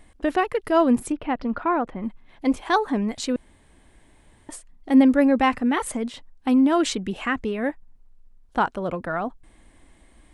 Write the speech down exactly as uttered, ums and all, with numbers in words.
But if I could go and see Captain Carleton and tell him that she was, and then bring her back a message, I know she'd be happier, thought the little girl.